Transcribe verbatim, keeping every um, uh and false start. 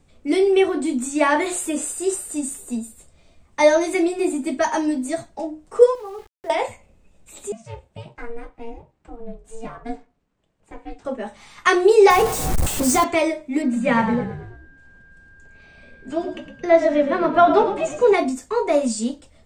Le numéro du diable, c'est six six six. Alors les amis, n'hésitez pas à me dire en commentaire si je fais un appel pour le diable. Ça fait trop peur. À mille likes, j'appelle le diable. Donc là, j'avais vraiment peur. Donc, puisqu'on habite en Belgique,